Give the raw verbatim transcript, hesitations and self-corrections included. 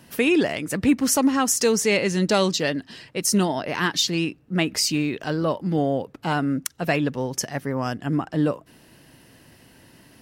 feelings, and people somehow still see it as indulgent. It's not. It actually makes you a lot more um, available to everyone and a lot